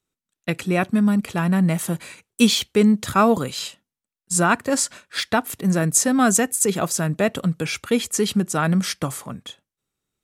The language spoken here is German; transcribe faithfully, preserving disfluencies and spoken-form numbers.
erklärt mir mein kleiner Neffe. Ich bin traurig. Sagt es, stapft in sein Zimmer, setzt sich auf sein Bett und bespricht sich mit seinem Stoffhund.